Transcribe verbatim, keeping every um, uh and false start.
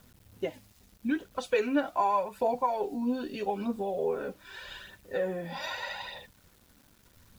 ja, nyt og spændende, og foregår ude i rummet, hvor øh, øh,